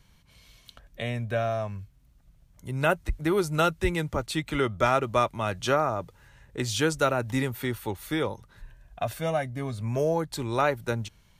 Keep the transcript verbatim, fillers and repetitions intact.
And um, not there was nothing in particular bad about my job. It's just that I didn't feel fulfilled. I felt like there was more to life than